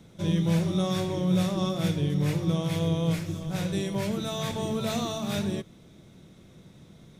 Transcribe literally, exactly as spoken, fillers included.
علي مولا مولا علي مولا علي مولا مولا علي